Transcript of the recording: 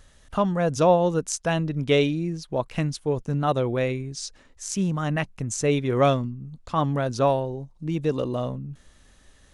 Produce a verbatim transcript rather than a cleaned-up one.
Comrades all that stand and gaze, walk henceforth in other ways. See my neck and save your own. Comrades all, leave ill alone.